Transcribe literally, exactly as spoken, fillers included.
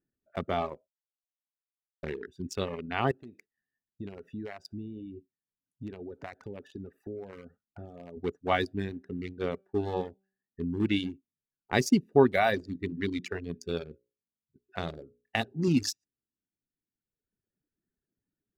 about players. And so now I think, you know, if you ask me, you know, with that collection of four, uh, with Wiseman, Kuminga, Poole, and Moody, I see four guys who can really turn into uh, at least